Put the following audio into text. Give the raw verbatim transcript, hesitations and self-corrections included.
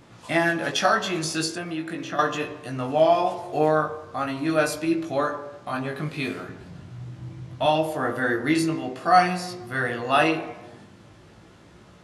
And a charging system, you can charge it in the wall or on a U S B port on your computer. All for a very reasonable price, very light,